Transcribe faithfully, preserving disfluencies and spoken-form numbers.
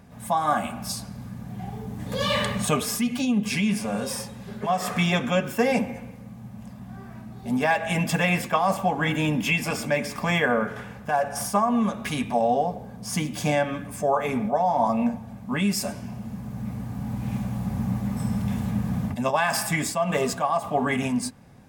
finds. So seeking Jesus must be a good thing. And yet in today's gospel reading, Jesus makes clear that some people seek him for a wrong reason. In the last two Sundays' gospel readings,